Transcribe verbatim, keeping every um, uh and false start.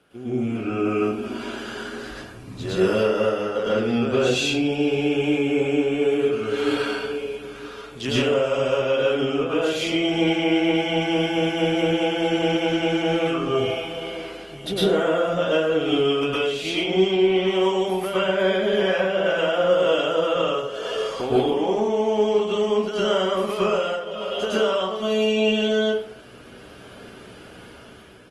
جاء البشير جاء البشير جاء البشير فيا ورود تفتقي